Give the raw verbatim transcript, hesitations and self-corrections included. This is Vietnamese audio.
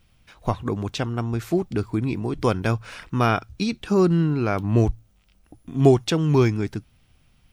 khoảng độ một trăm năm mươi phút được khuyến nghị mỗi tuần đâu, mà ít hơn là một, một trong mười người thực